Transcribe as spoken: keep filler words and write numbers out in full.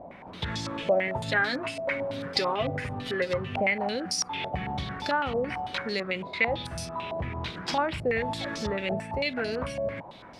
For instance, dogs live in kennels, cows live in sheds, horses live in stables,